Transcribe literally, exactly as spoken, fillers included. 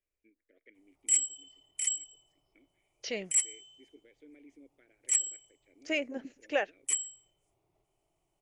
creo que en el mil quinientos, mil seiscientos, una cosa así, ¿no? Sí. Este, disculpe, soy malísimo para recordar fechas, ¿no? Sí, no, claro.